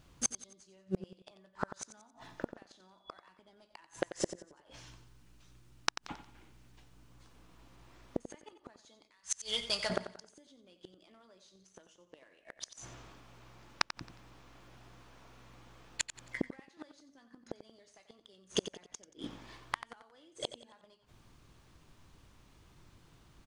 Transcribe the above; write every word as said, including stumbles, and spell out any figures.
decisions you have made in the personal, professional, or academic aspects of your life. The second question asks you to think about decision-making in relation to social barriers. Congratulations on completing your second Gamescape activity. As always, if you have any